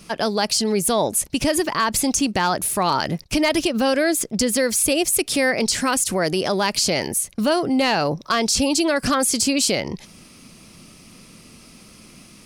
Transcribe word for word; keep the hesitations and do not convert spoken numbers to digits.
election results because of absentee ballot fraud. Connecticut voters deserve safe, secure, and trustworthy elections. Vote no on changing our Constitution.